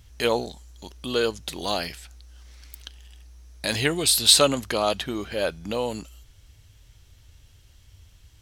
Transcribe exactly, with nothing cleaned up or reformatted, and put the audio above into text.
ill-lived life. And here was the Son of God who had known